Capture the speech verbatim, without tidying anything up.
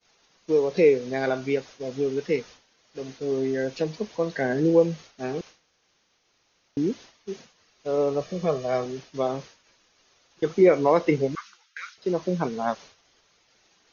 vừa có thể ở nhà làm việc và vừa có thể đồng thời ờ, chăm sóc con cái luôn. Đấy. Ờ, nó không hẳn là, và nhiều khi là nó là tình huống bắt buộc chứ nó không hẳn là